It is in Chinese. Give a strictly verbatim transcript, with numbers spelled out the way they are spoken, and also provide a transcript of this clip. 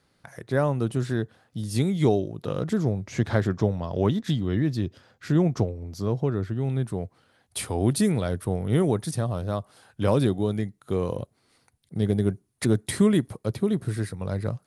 哎，这样的就是已经有的这种去开始种嘛。我一直以为月季是用种子或者是用那种球茎来种，因为我之前好像了解过那个那个那个这个 tulip，呃，tulip 是什么来着？